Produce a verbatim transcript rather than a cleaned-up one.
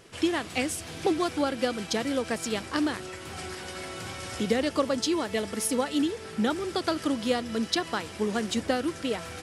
Tiran es membuat warga mencari lokasi yang aman. Tidak ada korban jiwa dalam peristiwa ini, namun total kerugian mencapai puluhan juta rupiah.